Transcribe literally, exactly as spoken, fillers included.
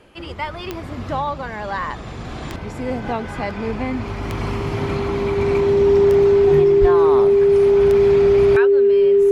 That lady has a dog on her lap. You see the dog's head moving?